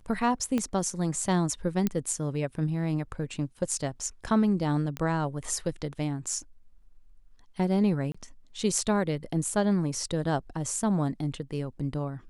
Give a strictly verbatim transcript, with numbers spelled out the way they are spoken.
Perhaps these bustling sounds prevented Sylvia from hearing approaching footsteps coming down the brow with swift advance. At any rate, she started and suddenly stood up as someone entered the open door.